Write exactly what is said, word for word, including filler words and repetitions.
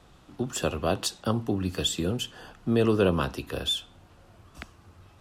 observats en publicacions melodramàtiques.